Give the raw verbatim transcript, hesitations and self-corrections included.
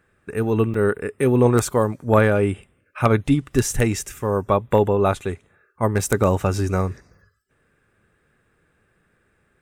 it will under it will underscore why I have a deep distaste for Bob, Bobo Lashley, or Mister Golf as he's known.